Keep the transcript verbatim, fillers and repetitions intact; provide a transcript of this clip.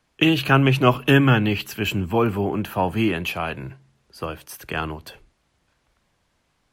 Ich kann mich noch immer nicht zwischen Volvo und V W entscheiden, seufzt Gernot.